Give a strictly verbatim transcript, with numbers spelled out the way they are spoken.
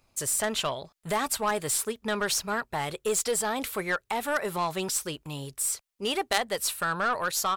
It's essential. That's why the Sleep Number Smart Bed is designed for your ever-evolving sleep needs. Need a bed that's firmer or softer